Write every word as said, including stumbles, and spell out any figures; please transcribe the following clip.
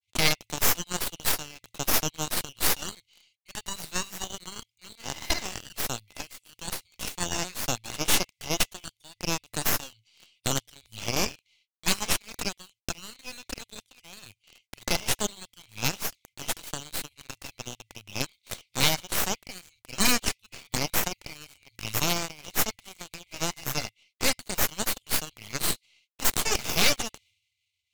que a educação é a solução, a educação não é a solução, muitas das vezes ela não, não é, sabe? Eu, eu gosto muito de falar isso, sabe? A gente acredita na compra a educação, ela tem dinheiro, mas a gente não entregou um plano e não entregou também. Porque a gente está numa conversa, a gente está falando sobre um determinado problema, e a gente sempre ouve um crítico, a gente sempre ouve um empresário, a gente sempre ouve alguém virar e dizer: a educação é a solução para isso. Isso é rede.